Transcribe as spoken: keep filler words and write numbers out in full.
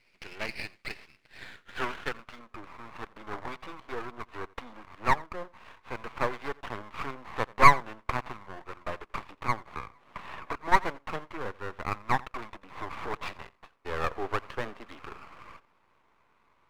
the life in prison. Zone seventeen persons have been awaiting hearing of their appeals longer than the five-year time frame set down in Patten Morgan by the Privy Council. But more than twenty others are not going to be so fortunate. There are over twenty people.